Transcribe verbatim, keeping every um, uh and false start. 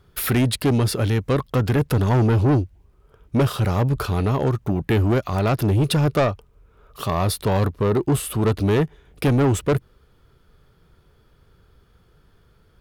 Fridge کے مسئلے پر قدرے تناؤ میں ہوں۔ میں خراب کھانا اور ٹوٹے ہوئے آلات نہیں چاہتا، خاص طور پر اس صورت میں کہ میں اس پر